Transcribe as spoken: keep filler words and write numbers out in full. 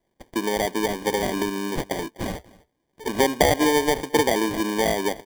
την ώρα του αδρεναλίνου. Δεν πάβει όμως να σου προκαλεί ζημιά για